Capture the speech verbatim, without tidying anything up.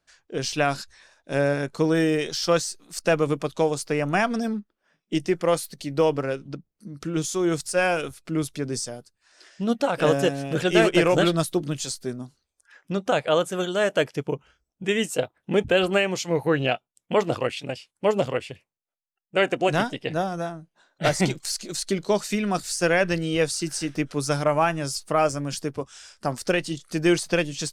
шлях, коли щось в тебе випадково стає мемним, і ти просто такий, добре, плюсую в це в плюс п'ятдесят. Ну так, але це виглядає і, так, і роблю знаєш... наступну частину. Ну так, але це виглядає так, типу, дивіться, ми теж знаємо, що ми хуйня. Можна гроші наші? Можна гроші? Давайте платіть да? тільки. Да, да. А в скількох фільмах всередині є всі ці, типу, загравання з фразами ж, типу, там, в третій, ти дивишся третю